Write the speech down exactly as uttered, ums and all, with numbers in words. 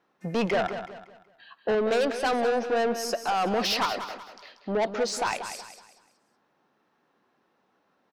bigger, or make some movements uh, more sharp, more precise.